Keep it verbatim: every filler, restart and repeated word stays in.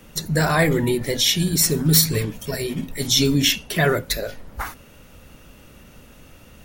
The irony that she is a Muslim playing a Jewish character.